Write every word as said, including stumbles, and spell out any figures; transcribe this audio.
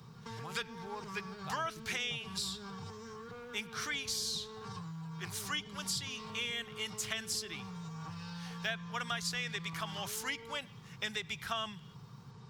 The, the birth pains increase in frequency and intensity. That, what am I saying? They become more frequent and they become